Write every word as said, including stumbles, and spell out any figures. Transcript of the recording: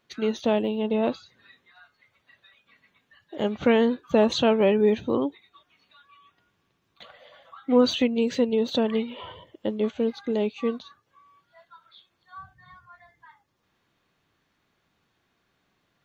new styling ideas. And friends, that's are very beautiful. Most unique and new styling and different collections.